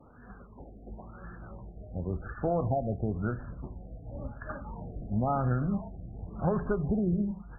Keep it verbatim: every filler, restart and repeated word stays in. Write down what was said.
Dat is voor Habakkuk dus. Maar hoofdstuk drie